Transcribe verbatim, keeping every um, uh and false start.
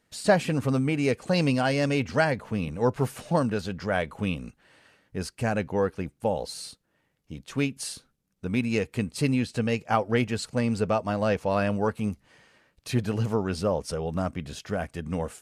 session from the media claiming I am a drag queen or performed as a drag queen is categorically false. He tweets, the media continues to make outrageous claims about my life while I am working to deliver results. I will not be distracted nor